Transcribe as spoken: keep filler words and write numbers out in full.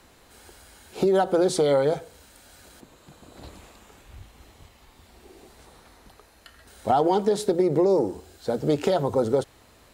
heat it up in this area. But I want this to be blue, so I have to be careful because it goes